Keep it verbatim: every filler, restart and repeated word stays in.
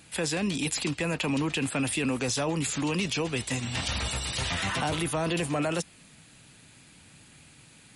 fa zany etsika ny mpianatra manohitra ny fanafianao gazao ny filohany Joe Biden. Ary livandreny malala